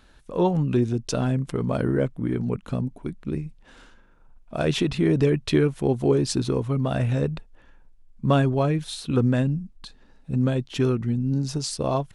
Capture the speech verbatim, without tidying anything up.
If only the time for my requiem would come quickly. I should hear their tearful voices over my head, my wife's lament, and my children's soft